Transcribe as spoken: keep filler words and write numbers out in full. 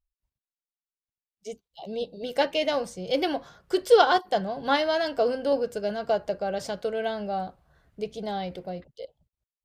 じ、み、見かけ倒し。え、でも、靴はあったの？前はなんか運動靴がなかったからシャトルランができないとか言って。